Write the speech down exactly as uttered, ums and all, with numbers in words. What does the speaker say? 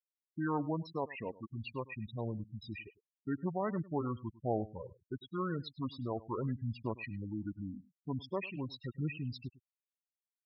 They are a one-stop shop for construction talent acquisition. They provide employers with qualified, experienced personnel for any construction-related need, from specialist technicians to